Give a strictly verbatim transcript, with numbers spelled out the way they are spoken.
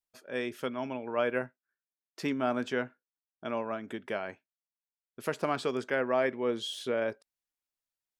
a phenomenal writer, team manager, and all-around good guy. The first time I saw this guy ride was uh,